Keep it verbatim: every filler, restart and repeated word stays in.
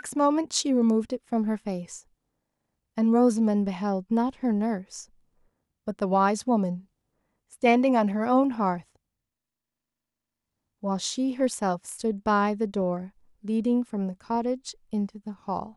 Next moment she removed it from her face, and Rosamond beheld not her nurse, but the wise woman, standing on her own hearth, while she herself stood by the door leading from the cottage into the hall.